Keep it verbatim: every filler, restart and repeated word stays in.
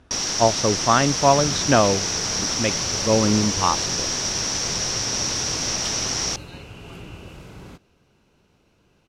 Also fine falling snow, which makes going impossible.